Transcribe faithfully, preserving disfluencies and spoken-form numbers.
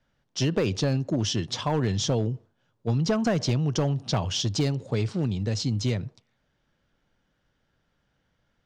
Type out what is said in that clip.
指北针故事超人收，我们将在节目中找时间回复您的信件。